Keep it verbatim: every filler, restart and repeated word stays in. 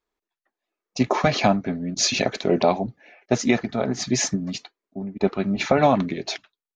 Die Quechan bemühen sich aktuell darum, dass ihr rituelles Wissen nicht unwiederbringlich verloren geht.